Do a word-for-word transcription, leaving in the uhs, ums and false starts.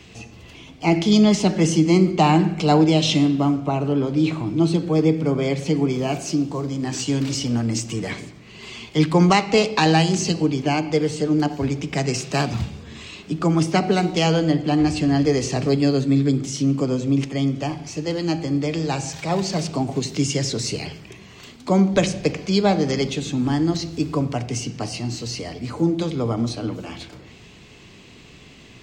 Aquí nuestra presidenta Claudia Sheinbaum Pardo lo dijo, no se puede proveer seguridad sin coordinación y sin honestidad. El combate a la inseguridad debe ser una política de Estado y como está planteado en el Plan Nacional de Desarrollo dos mil veinticinco a dos mil treinta, se deben atender las causas con justicia social, con perspectiva de derechos humanos y con participación social, y juntos lo vamos a lograr.